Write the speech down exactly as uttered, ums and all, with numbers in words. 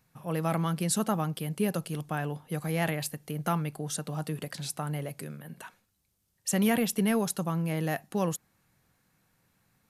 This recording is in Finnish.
oli varmaankin sotavankien tietokilpailu, joka järjestettiin tammikuussa tuhatyhdeksänsataaneljäkymmentä. Sen järjesti neuvostovangeille puolustus